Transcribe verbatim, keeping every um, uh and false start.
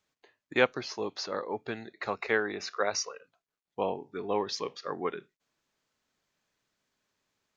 The upper slopes are open calcareous grassland, while the lower slopes are wooded.